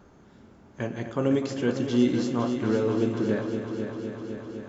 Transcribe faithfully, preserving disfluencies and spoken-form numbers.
An economic strategy is not irrelevant to that.